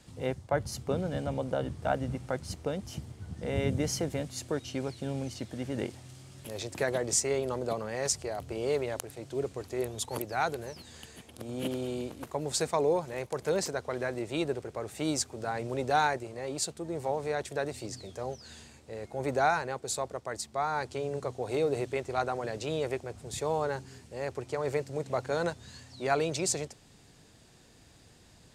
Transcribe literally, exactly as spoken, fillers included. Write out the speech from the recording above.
é, participando, né, na modalidade de participante é, desse evento esportivo aqui no município de Videira. A gente quer agradecer em nome da UNOESC, a P M e a Prefeitura por ter nos convidado, né? E, e como você falou, né, a importância da qualidade de vida, do preparo físico, da imunidade, né, isso tudo envolve a atividade física. Então, é, convidar, né, o pessoal para participar, quem nunca correu, de repente ir lá dar uma olhadinha, ver como é que funciona, né, porque é um evento muito bacana. E além disso, a gente